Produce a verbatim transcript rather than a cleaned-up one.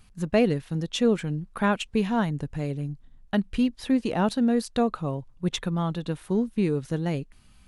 The bailiff and the children crouched behind the paling and peeped through the outermost dog-hole, which commanded a full view of the lake.